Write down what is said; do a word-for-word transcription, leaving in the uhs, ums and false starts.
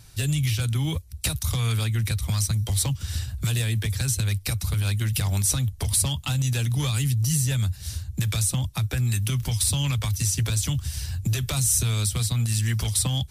Yannick Jadot, quatre virgule quatre-vingt-cinq pour cent. Valérie Pécresse avec quatre virgule quarante-cinq pour cent. Anne Hidalgo arrive dixième, dépassant à peine les deux pour cent. La participation dépasse soixante-dix-huit pour cent.